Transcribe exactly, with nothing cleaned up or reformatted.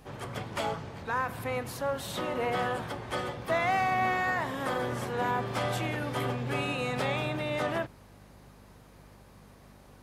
Life ain't so shitty. There's a lot that you can be.